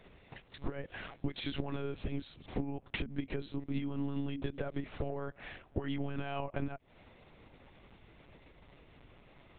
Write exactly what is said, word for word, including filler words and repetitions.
right? Which is one of the things that's cool, because you and Lindley did that before, where you went out and that